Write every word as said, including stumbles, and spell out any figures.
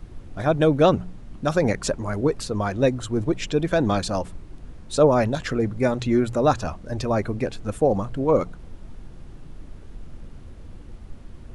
I had no gun, nothing except my wits and my legs with which to defend myself, so I naturally began to use the latter until I could get the former to work.